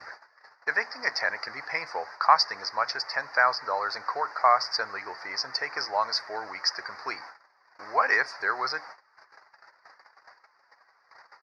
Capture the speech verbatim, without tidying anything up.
Evicting a tenant can be painful, costing as much as ten thousand dollars in court costs and legal fees and take as long as four weeks to complete. What if there was a